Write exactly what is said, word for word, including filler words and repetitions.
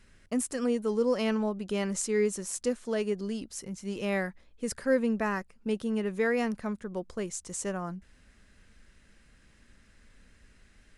Instantly, the little animal began a series of stiff-legged leaps into the air, his curving back making it a very uncomfortable place to sit on.